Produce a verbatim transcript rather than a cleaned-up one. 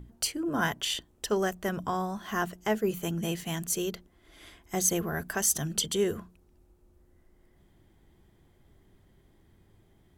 too much to let them all have everything they fancied, as they were accustomed to do.